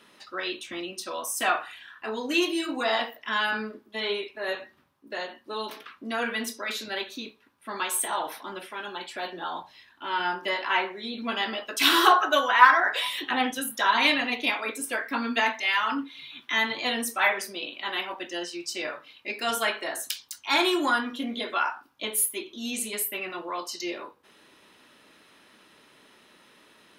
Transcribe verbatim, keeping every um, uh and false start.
great training tools. So I will leave you with um, the, the, the little note of inspiration that I keep for myself on the front of my treadmill um, that I read when I'm at the top of the ladder and I'm just dying and I can't wait to start coming back down. And it inspires me, and I hope it does you too. It goes like this. Anyone can give up. It's the easiest thing in the world to do.